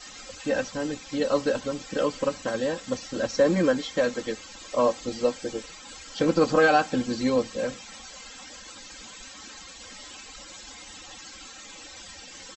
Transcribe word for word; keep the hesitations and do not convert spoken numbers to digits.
في اسامي كتير، قصدي افلام كتير قوي اتفرجت عليها، بس الاسامي ماليش فيها قد كده. اه بالظبط كده، عشان كنت بتفرج عليها على التلفزيون، فاهم.